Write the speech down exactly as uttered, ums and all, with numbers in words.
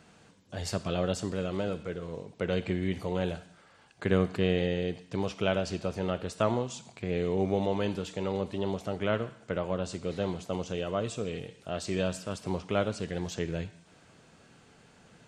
esa palabra sempre dá medo, pero, pero hai que vivir con ela. Creo que temos clara a situación na que estamos, que houve momentos que non o tiñamos tan claro, pero agora sí que o temos, estamos aí abaixo e as ideas as temos claras e queremos sair dai.